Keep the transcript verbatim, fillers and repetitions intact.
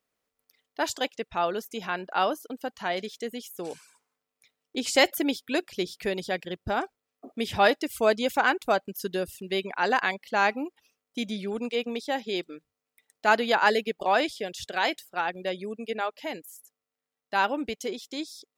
Da streckte Paulus die Hand aus und verteidigte sich so: Ich schätze mich glücklich, König Agrippa, mich heute vor dir verantworten zu dürfen wegen aller Anklagen, die die Juden gegen mich erheben, da du ja alle Gebräuche und Streitfragen der Juden genau kennst. Darum bitte ich dich,